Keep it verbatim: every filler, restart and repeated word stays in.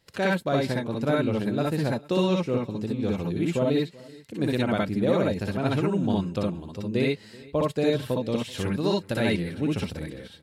podcast vais a encontrar los enlaces a todos los contenidos audiovisuales que menciono a partir de ahora. Esta semana son un montón, un montón de pósters, fotos, sobre todo trailers, muchos trailers.